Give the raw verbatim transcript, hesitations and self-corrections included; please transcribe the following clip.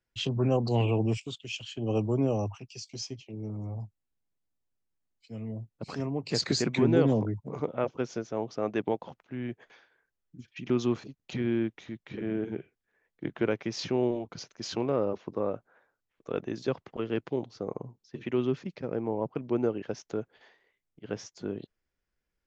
Chercher le bonheur dans ce genre de choses que chercher le vrai bonheur. Après, qu'est-ce que c'est que, euh, finalement? Après, Finalement, qu'est-ce qu'est-ce que que c'est le que le bonheur, bonheur? du coup? Après, c'est c'est un, c'est un débat encore plus philosophique que, que, que, que, que la question, que cette question-là. Il faudra, faudra des heures pour y répondre. C'est un- c'est philosophique carrément. Après, le bonheur, il reste, il reste,